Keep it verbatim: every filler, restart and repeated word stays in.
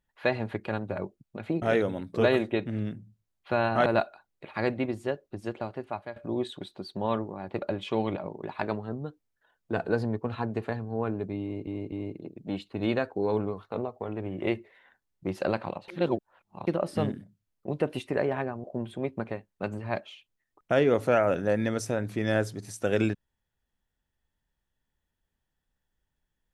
فاهم في الكلام ده قوي، مفيش ايوه يعني منطقي. قليل جدا. امم. فلا الحاجات دي بالذات بالذات لو هتدفع فيها فلوس واستثمار وهتبقى لشغل او لحاجه مهمه، لا لازم يكون حد فاهم هو اللي بي... بيشتري لك وهو اللي بيختار لك، هو اللي بي ايه بيسألك على الاسعار كده اصلا. امم. وانت بتشتري اي حاجه من خمسمية مكان ما تزهقش. ايوه فعلا، لان مثلا في ناس بتستغل